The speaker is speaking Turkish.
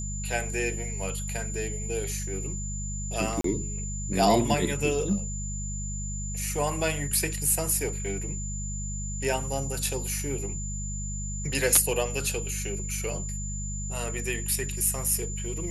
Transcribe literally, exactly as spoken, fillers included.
kendi evim var. Kendi evimde yaşıyorum. Çok iyi. Um, ya Ne Almanya'da üzerindesin? şu an ben yüksek lisans yapıyorum. Bir yandan da çalışıyorum. Bir restoranda çalışıyorum şu an. Ha, bir de yüksek lisans yapıyorum.